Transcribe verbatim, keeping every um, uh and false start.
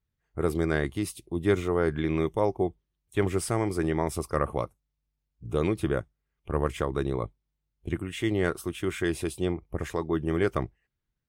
Разминая кисть, удерживая длинную палку, тем же самым занимался Скорохват. «Да ну тебя!» — проворчал Данила. Приключение, случившееся с ним прошлогодним летом,